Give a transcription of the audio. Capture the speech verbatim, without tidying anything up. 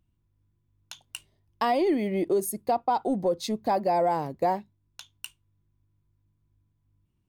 Anyị riri osikapa ụbọchị ụka gara aga.